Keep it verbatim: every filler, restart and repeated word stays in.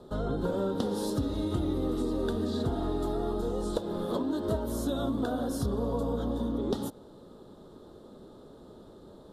From the depths of my soul.